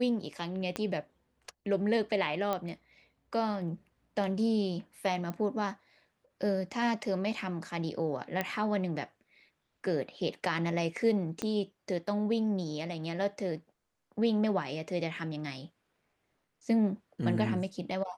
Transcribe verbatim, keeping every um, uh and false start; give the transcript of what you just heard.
วิ่งอีกครั้งเนี้ยที่แบบล้มเลิกไปหลายรอบเนี่ยก็ตอนที่แฟนมาพูดว่าเออถ้าเธอไม่ทำคาร์ดิโออ่ะแล้วถ้าวันหนึ่งแบบเกิดเหตุการณ์อะไรขึ้นที่เธอต้องวิ่งหนีอะไรเงี้ยแล้วเธอวิ่งไม่ไหวอ่ะเธอจะทำยังไงซึ่งอืมันก็ทำให้มคิดได้ว่า